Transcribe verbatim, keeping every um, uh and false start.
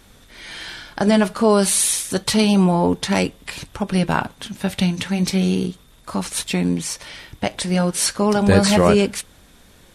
And then, of course, the team will take probably about fifteen, twenty costumes back to the old school, and That's we'll have right. the... Ex-